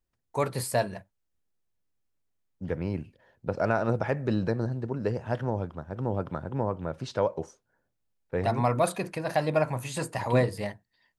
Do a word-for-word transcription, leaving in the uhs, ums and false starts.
كرة السلة. جميل. بس انا انا بحب ال- دايما الهاند بول ده هي هجمه وهجمه هجمه وهجمه هجمه وهجمه، مفيش توقف. طب ما فاهمني؟ الباسكت كده خلي بالك مفيش اكيد. استحواذ يعني.